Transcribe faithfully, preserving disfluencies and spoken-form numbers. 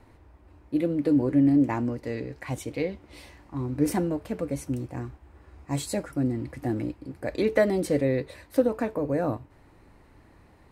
이름도 모르는 나무들 가지를 어, 물삽목 해 보겠습니다. 아시죠? 그거는 그 다음에 그러니까 일단은 쟤를 소독할 거고요.